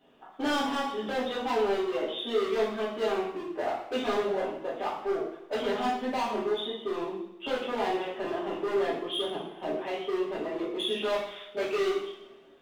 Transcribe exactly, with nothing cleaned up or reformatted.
那他执政之后呢，也是用他这样子的非常稳的脚步，而且他知道很多事情做出来呢，可能很多人不是很很开心，可能也不是说每个人